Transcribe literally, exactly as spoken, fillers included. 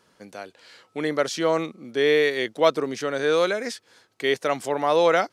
Una inversión de cuatro millones de dólares que es transformadora